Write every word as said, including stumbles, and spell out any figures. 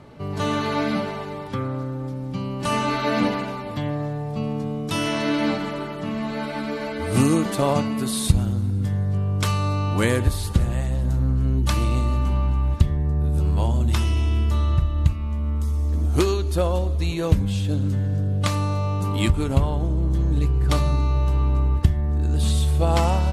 Who taught the sun where to stand in the morning? And who told the ocean you could only come this far?